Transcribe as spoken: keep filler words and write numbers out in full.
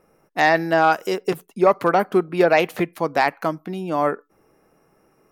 And uh, if, if your product would be a right fit for that company, or